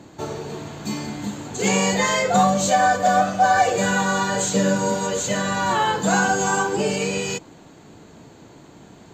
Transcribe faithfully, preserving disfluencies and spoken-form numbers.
接待梦想的花呀，树下。